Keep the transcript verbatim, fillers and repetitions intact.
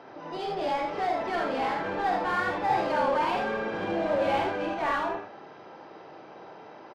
今年正旧年奋发更有为，五元局长。